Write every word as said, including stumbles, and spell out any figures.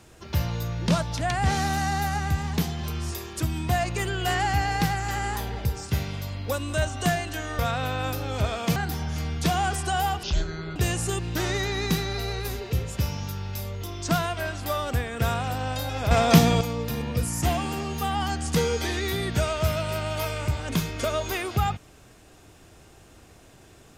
What chance to make it last when there's danger around? Just up disappears. Time is running out. There's so much to be done. Tell me what.